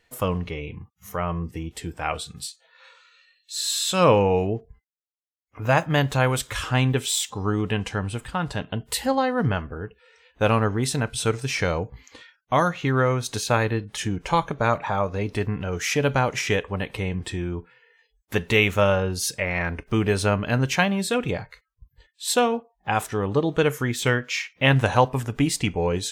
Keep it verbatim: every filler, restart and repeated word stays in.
phone game from the two thousands. So that meant I was kind of screwed in terms of content until I remembered that on a recent episode of the show, our heroes decided to talk about how they didn't know shit about shit when it came to the Devas and Buddhism and the Chinese zodiac. So, after a little bit of research and the help of the Beastie Boys,